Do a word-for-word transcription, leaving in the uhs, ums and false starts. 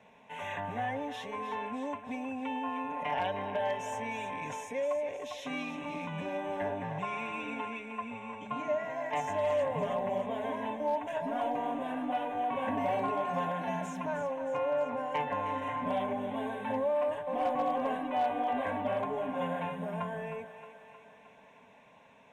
Now she look me and I see, say she gon' be. Yes, oh, my woman, my woman, my woman, my woman, that's my woman, my woman, my woman, my woman, my woman.